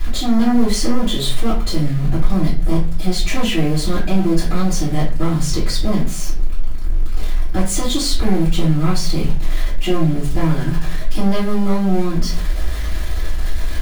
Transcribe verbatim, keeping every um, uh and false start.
Such a number of soldiers flocked in upon it that his treasury was not able to answer that vast expense. But such a spirit of generosity, drawn with valour, can never long want